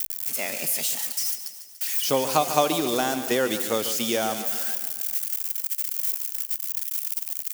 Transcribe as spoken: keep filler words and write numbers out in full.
very efficient. So how, how do you land there? Because the um,